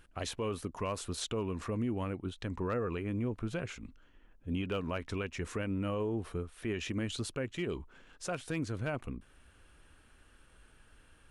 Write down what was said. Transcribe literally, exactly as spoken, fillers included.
I suppose the cross was stolen from you while it was temporarily in your possession, and you don't like to let your friend know for fear she may suspect you. Such things have happened.